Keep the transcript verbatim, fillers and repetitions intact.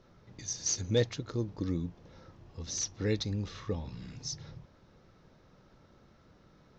is a symmetrical group of spreading fronds.